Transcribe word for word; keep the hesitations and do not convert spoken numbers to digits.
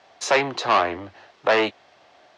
same time, they